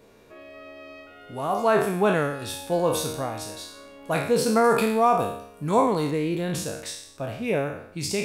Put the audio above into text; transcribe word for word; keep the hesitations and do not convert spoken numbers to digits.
Wildlife in winter is full of surprises. Like this American robin. Normally they eat insects, but here he's taking